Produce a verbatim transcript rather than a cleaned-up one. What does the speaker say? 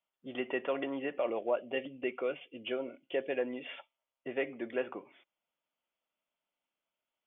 Il était organisé par le roi David d'Écosse et John Capellanus, évêque de Glasgow.